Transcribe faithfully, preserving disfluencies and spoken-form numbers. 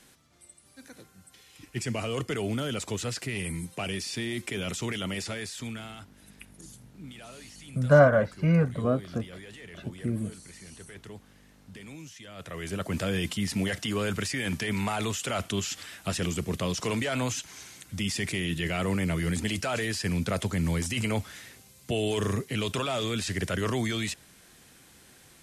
Ex embajador, pero una de las cosas que parece quedar sobre la mesa es una mirada distinta. Да, Россия двадцать четыре. El gobierno del presidente Petro denuncia a través de la cuenta de X muy activa del presidente malos tratos hacia los deportados colombianos. Dice que llegaron en aviones militares, en un trato que no es digno. Por el otro lado, el secretario Rubio dice...